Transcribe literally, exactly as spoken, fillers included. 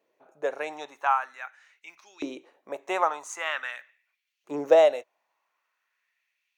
del Regno d'Italia, in cui mettevano insieme in Veneto